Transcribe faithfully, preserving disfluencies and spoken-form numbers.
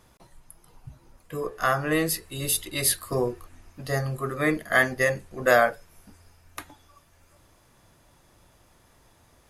To Amlin's east is Cook, then Goodwin and then Woodard.